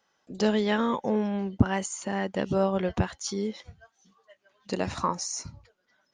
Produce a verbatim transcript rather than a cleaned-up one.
Doria embrassa d'abord le parti de la France.